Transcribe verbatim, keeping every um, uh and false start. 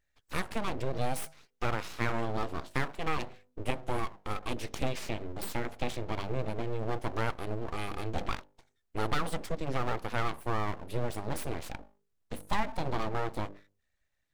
How can I do this at a higher level? How can I get that uh, education, the certification that I need? And then you look at that and, uh, and did that. Now, that was the two things I wanted to highlight for our viewers and listeners. The third thing that I wanted to